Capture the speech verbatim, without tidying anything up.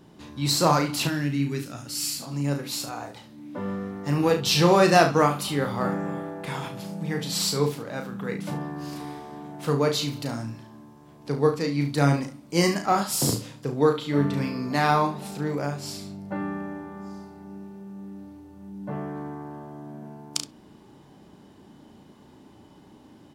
You saw eternity with us on the other side. And what joy that brought to your heart, Lord. God, we are just so forever grateful for what you've done. The work that you've done in us, the work you're doing now through us.